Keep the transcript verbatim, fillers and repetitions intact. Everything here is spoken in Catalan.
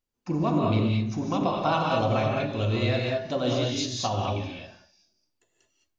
Probablement formava part de la branca plebea de la gens Fàulia.